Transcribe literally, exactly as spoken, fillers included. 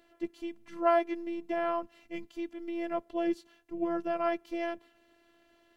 to keep dragging me down and keeping me in a place to where that I can't